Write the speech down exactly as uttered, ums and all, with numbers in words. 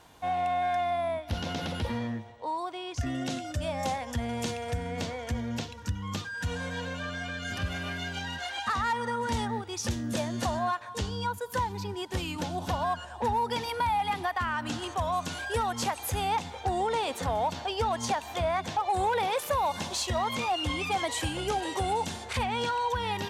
真心的对我好，我给你买两个大面包，要吃菜我来炒，要吃饭我来烧，小菜米饭嘛全用过，还要为你